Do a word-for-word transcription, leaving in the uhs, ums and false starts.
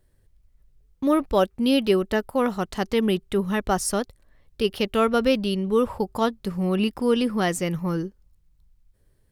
মোৰ পত্নীৰ দেউতাকৰ হঠাতে মৃত্যু হোৱাৰ পাছত তেখেতৰ বাবে দিনবোৰ শোকত ধুঁৱলী কুঁৱলী হোৱা যেন হ'ল।